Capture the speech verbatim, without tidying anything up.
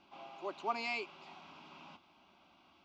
four twenty-eight.